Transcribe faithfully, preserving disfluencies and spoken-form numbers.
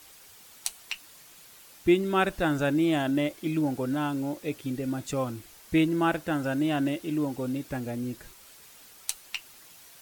Piny mar Tanzania ne iluongo nang'o e kinde machon? Piny mar Tanzania ne iluongo ni Tanganyika.